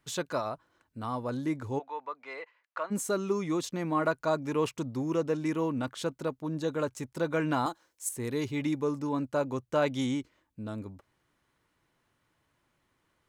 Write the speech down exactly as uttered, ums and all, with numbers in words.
ದರ್ಶಕ ನಾವ್ ಅಲ್ಲಿಗ್ ಹೋಗೋ ಬಗ್ಗೆ ಕನ್ಸಲ್ಲೂ ಯೋಚ್ನೆ ಮಾಡಕ್ಕಾಗ್ದಿರೋಷ್ಟ್ ದೂರದಲ್ಲಿರೋ ನಕ್ಷತ್ರಪುಂಜಗಳ ಚಿತ್ರಗಳ್ನ ಸೆರೆಹಿಡೀಬಲ್ದು ಅಂತ ಗೊತ್ತಾಗಿ ನಂಗ್ ಭ